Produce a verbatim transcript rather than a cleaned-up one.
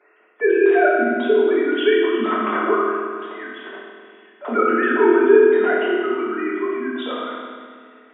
It is happening slowly. The mistake was not my work, was the answer. Another vehicle with it, and I took the liberty of looking inside.